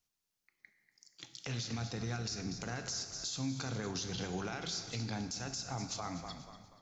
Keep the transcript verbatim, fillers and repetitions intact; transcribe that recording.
Els materials emprats són carreus irregulars enganxats amb fang.